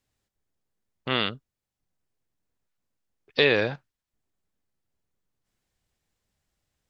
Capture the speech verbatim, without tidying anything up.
Hı. E